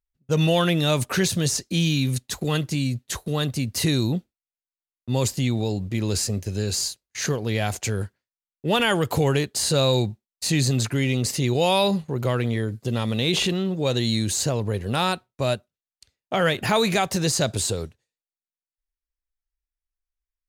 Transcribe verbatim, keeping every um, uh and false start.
the morning of Christmas Eve twenty twenty-two. Most of you will be listening to this shortly after when I record it. So Susan's greetings to you all regarding your denomination, whether you celebrate or not. But all right, how we got to this episode.